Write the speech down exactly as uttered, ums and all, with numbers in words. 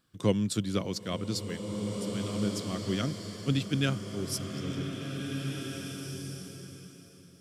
Willkommen zu dieser Ausgabe des Wayne Podcasts. Mein Name ist Marco Young und ich bin der Host dieser Sendung.